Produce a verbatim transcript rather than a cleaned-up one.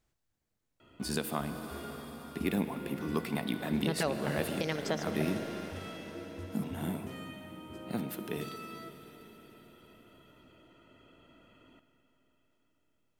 This is fine. But you don't want people looking at you enviously no wherever you go, now, do you? Oh no. Heaven forbid.